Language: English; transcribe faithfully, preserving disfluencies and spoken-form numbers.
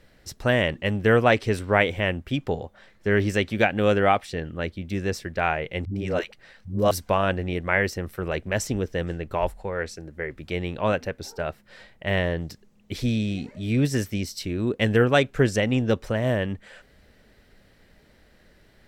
his plan, and they're like his right hand people. There, he's like, you got no other option. Like, you do this or die. And he like loves Bond, and he admires him for like messing with him in the golf course in the very beginning, all that type of stuff. And he uses these two, and they're like presenting the plan